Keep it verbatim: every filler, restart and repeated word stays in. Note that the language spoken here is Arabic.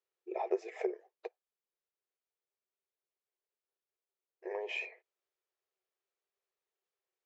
الأحداث الفيلم. ماشي.